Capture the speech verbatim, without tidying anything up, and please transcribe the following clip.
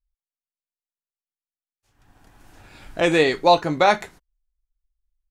Hey there, welcome back.